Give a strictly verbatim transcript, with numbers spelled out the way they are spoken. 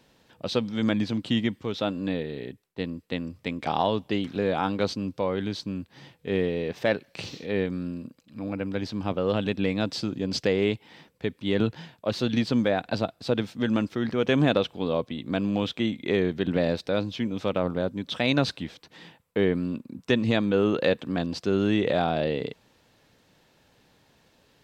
Og så vil man ligesom kigge på sådan øh, den, den, den garvede del, øh, Ankersen, Bøjlesen, øh, Falk, øh, nogle af dem, der ligesom har været her lidt længere tid, Jens Dage, Pep Biel, og så ligesom være, altså, så det, vil man føle, det var dem her, der skulle rydde op i. Man måske øh, vil være større sandsynlighed for, at der vil være et nyt trænerskift. Øh, den her med, at man stadig er... Øh,